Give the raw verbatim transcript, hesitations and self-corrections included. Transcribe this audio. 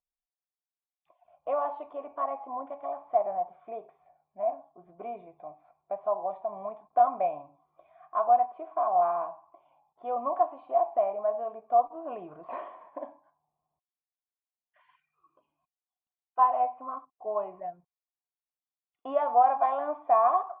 Eu acho que ele parece muito aquela série da Netflix, né? Os Bridgertons. O pessoal gosta muito também. Agora, te falar que eu nunca assisti a série, mas eu li todos os livros. Parece uma coisa. E agora vai lançar.